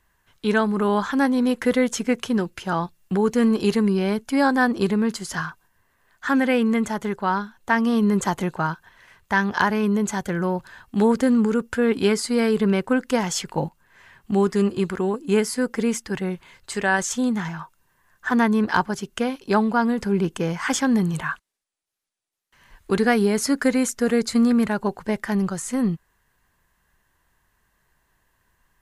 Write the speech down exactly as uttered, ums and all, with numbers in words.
이러므로 하나님이 그를 지극히 높여 모든 이름 위에 뛰어난 이름을 주사 하늘에 있는 자들과 땅에 있는 자들과 땅 아래에 있는 자들로 모든 무릎을 예수의 이름에 꿇게 하시고 모든 입으로 예수 그리스도를 주라 시인하여 하나님 아버지께 영광을 돌리게 하셨느니라. 우리가 예수 그리스도를 주님이라고 고백하는 것은